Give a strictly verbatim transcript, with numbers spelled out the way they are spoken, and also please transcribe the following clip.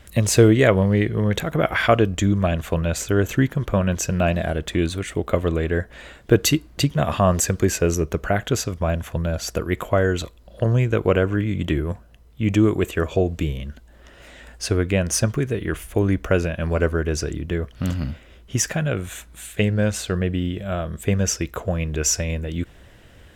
And so, yeah, when we when we talk about how to do mindfulness, there are three components in Nine Attitudes, which we'll cover later. But T- Thich Nhat Hanh simply says that the practice of mindfulness that requires only that whatever you do, you do it with your whole being. So again, simply that you're fully present in whatever it is that you do. Mm-hmm. He's kind of famous, or maybe um, famously coined as saying that you